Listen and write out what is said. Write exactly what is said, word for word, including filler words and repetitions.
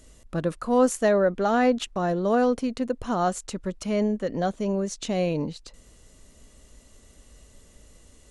But of course they were obliged by loyalty to the past to pretend that nothing was changed.